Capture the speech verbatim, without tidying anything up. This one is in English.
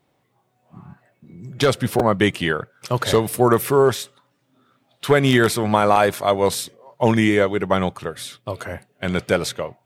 just before my big year. Okay. So for the first twenty years of my life, I was only uh, with the binoculars. Okay. And the telescope.